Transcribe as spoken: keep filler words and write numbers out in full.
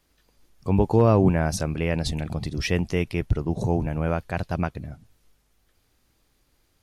Convocó a una Asamblea Nacional Constituyente que produjo una nueva Carta Magna.